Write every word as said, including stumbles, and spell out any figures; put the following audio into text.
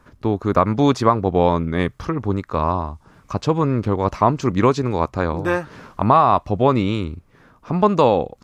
또 그 남부지방법원의 풀을 보니까 가처분 결과가 다음 주로 미뤄지는 것 같아요. 네. 아마 법원이 한 번 더